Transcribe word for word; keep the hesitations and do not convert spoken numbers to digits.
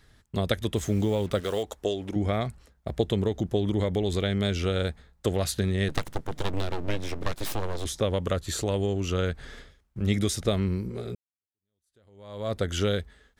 No a takto to fungovalo tak rok, pol druha a potom roku, pol druha bolo zrejme, že to vlastne nie je takto potrebné robiť, že Bratislava zostáva Bratislavou, že nikto sa tam neodsťahováva, takže